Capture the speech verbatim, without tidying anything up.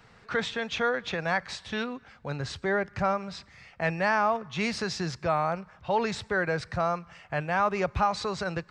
Christian church in Acts two when the Spirit comes, and now Jesus is gone, Holy Spirit has come, and now the apostles and the